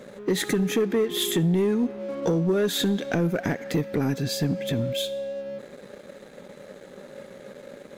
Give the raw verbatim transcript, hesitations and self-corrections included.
This contributes to new or worsened overactive bladder symptoms.